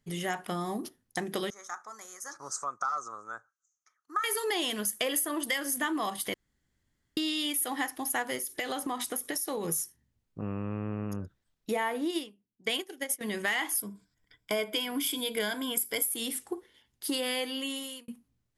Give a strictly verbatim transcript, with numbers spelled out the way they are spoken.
Do Japão, da mitologia japonesa. Os fantasmas, né? Mais ou menos. Eles são os deuses da morte. E são responsáveis pelas mortes das pessoas. Hum. E aí, dentro desse universo, é, tem um Shinigami em específico que ele